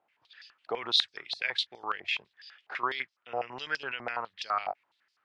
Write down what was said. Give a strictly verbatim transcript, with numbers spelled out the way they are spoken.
go to space, exploration, create an unlimited amount of jobs.